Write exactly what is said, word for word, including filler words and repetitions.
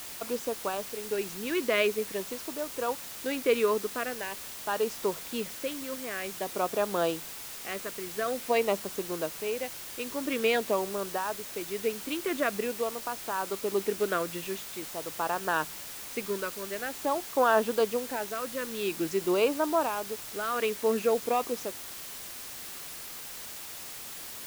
o sequestro em dois mil e dez em Francisco Beltrão, no interior do Paraná, para extorquir cem mil reais da própria mãe. Essa prisão foi nesta segunda-feira, em cumprimento a um mandado expedido em trinta de abril do ano passado pelo Tribunal de Justiça do Paraná. Segundo a condenação, com a ajuda de um casal de amigos e do ex-namorado, Lauren forjou o próprio sequestro.